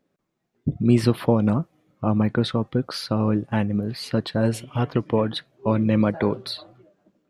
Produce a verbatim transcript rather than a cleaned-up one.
Mesofauna are microscopic soil animals such as arthropods or nematodes.